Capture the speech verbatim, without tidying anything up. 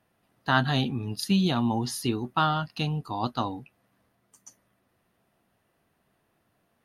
但係唔知有無小巴經嗰度